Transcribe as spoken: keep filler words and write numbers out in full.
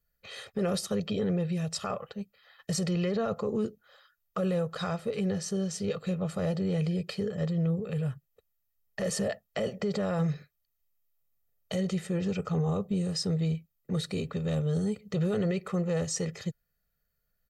Men også strategierne med, at vi har travlt. Ikke? Altså det er lettere at gå ud og lave kaffe, end at sidde og sige, okay, hvorfor er det, jeg lige er ked af det nu? Eller, altså alt det, der, alle de følelser, der kommer op i os, som vi måske ikke vil være med. Ikke? Det behøver nemlig ikke kun være selvkritik.